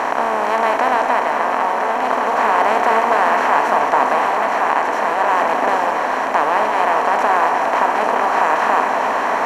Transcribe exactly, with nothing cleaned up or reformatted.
ยังไงก็แล้วแต่เดี๋ยวน้องๆเรื่องที่คุณลูกค้าได้แจ้งมาค่ะส่งต่อไปให้นะคะอาจจะใช้เวลานิดนึงแต่ว่ายังไงเราก็จะทำให้คุณลูกค้าค่ะ